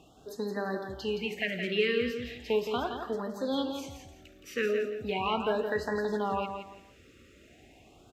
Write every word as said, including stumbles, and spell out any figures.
me to like do these kind of videos, so it's kind of coincidence. So yeah, but for some reason I